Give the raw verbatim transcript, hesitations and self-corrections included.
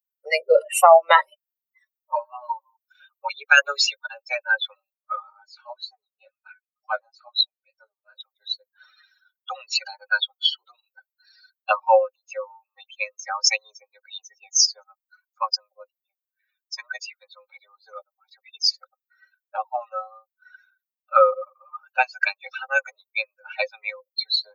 那个烧麦。哦，我一般都喜欢在那种呃超市里面买，华人超市里面都有那种就是冻起来的那种速冻的，然后你就每天只要蒸一蒸就可以直接吃了，放蒸锅里面蒸个几分钟它就热了嘛，就可以吃了。然后呢，呃，但是感觉它那个里面的还是没有就是